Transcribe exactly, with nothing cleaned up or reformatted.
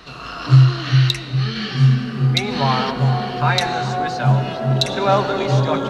Meanwhile, high in the Swiss Alps, two elderly Scotchmen